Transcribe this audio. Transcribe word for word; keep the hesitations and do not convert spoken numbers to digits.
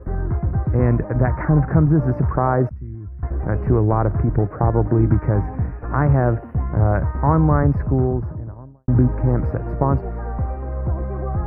And that kind of comes as a surprise to uh, to a lot of people, probably because I have uh, online schools and online boot camps that sponsor